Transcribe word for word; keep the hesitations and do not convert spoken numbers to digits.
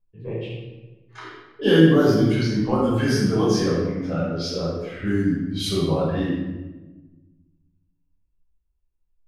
Yeah, you raise an interesting point. The visibility of containers uh, through this sort of idea